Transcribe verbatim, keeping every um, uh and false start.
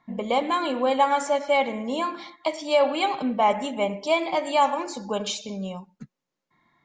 Bla ma iwala asafar-nni, ad t-yawi, mbeɛd iban kan ad yaḍen seg wannect-nni.